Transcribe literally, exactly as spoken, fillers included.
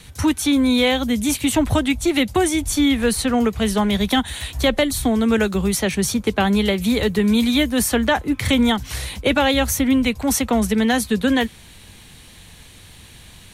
Poutine hier. Des discussions productives et positives selon le président américain qui appelle son homologue russe à, je cite, épargner la vie de milliers de soldats ukrainiens. Et par ailleurs, c'est l'une des conséquences des menaces de Donald